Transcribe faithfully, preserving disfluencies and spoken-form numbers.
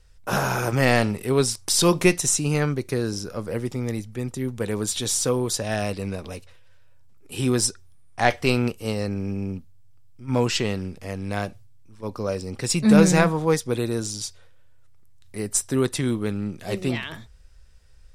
Ah, uh, man, it was so good to see him because of everything that he's been through, but it was just so sad in that, like, he was acting in motion and not vocalizing, because he does mm-hmm. have a voice, but it is, it's through a tube, and I think, yeah.